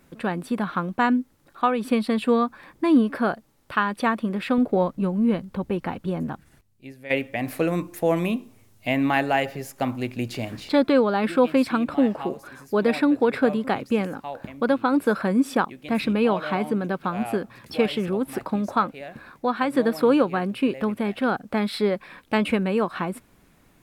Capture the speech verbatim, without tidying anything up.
转机的航班。Horry 先生说，那一刻他家庭的生活永远都被改变了。It's very painful for me, and my life is completely changed. 这对我来说非常痛苦，我的生活彻底改变了。我的房子很小，但是没有孩子们的房子却是如此空旷。我孩子的所有玩具都在这，但是但却没有孩子。